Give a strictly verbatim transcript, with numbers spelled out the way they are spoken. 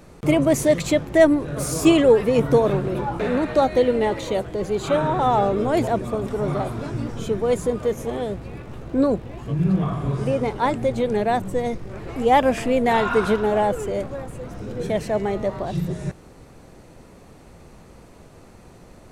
Trebuie să acceptăm stilul viitorului. Nu toată lumea acceptă. Zice, a, noi am fost grozavi și voi sunteți... Nu. Vine altă generație, iarăși vine altă generație și așa mai departe.